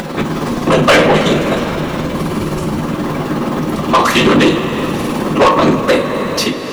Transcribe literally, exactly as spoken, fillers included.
ลงไปหัวหินเราคิดดูดิรถมันติดชิด